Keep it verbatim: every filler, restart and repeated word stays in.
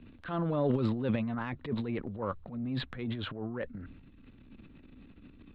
Conwell was living and actively at work when these pages were written.